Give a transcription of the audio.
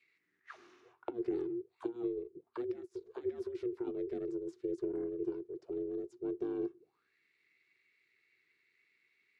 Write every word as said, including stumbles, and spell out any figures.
Okay, um, I guess, I guess we should probably get into this piece. We're already talking for twenty minutes. What the...